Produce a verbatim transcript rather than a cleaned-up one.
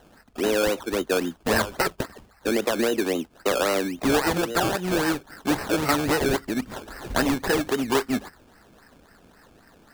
uh, could I tell you? Well, don't let that matter then. But, um... You were in a bad mood with some Hungarians, and you've taken Britain